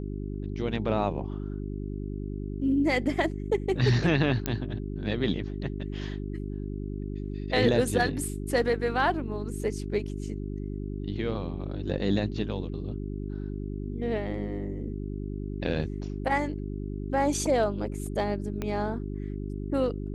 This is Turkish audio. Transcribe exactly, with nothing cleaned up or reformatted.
Johnny Bravo. Neden? Ne bileyim. Evet, özel bir sebebi var mı onu seçmek için? Yo, öyle eğlenceli olurdu. Ee, Evet. Ben ben şey olmak isterdim ya. Şu